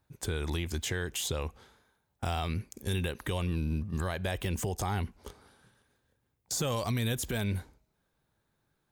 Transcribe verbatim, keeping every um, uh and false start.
to leave the church. So um, ended up going right back in full time. So, I mean, it's been,